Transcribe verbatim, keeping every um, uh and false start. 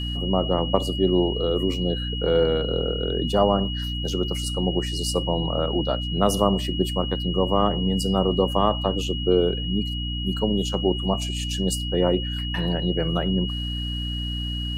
wymaga bardzo wielu różnych działań, żeby to wszystko mogło się ze sobą udać. Nazwa musi być marketingowa i międzynarodowa, tak żeby nikt, nikomu nie trzeba było tłumaczyć, czym jest P I, nie wiem, na innym